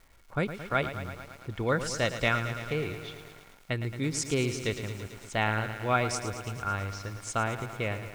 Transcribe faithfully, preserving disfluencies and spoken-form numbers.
Quite frightened, the dwarf set down the cage, and the goose gazed at him with sad, wise-looking eyes and sighed again.